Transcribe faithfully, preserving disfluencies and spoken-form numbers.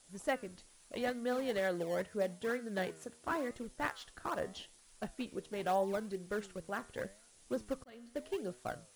The second, a young millionaire lord who had during the night set fire to a thatched cottage, a feat which made all London burst with laughter, was proclaimed the king of fun.